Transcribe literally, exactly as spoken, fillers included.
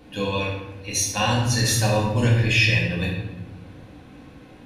espanse e stava ancora crescendo.